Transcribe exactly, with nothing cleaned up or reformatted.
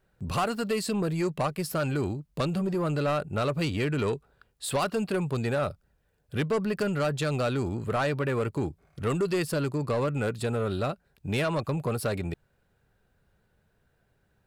భారతదేశం మరియు పాకిస్తాన్లు పంతొమ్మిది వందల నలభై ఏడులో స్వాతంత్ర్యం పొందినా, రిపబ్లికన్ రాజ్యాంగాలు వ్రాయబడే వరకు రెండు దేశాలకు గవర్నర్ జనరల్ల నియామకం కొనసాగింది.